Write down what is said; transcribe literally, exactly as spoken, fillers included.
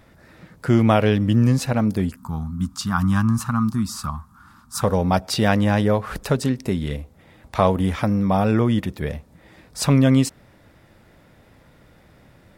그 말을 믿는 사람도 있고 믿지 아니하는 사람도 있어 서로 맞지 아니하여 흩어질 때에 바울이 한 말로 이르되 성령이